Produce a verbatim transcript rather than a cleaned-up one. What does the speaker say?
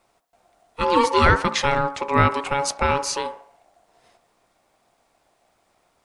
and use the air friction to drive the transparency.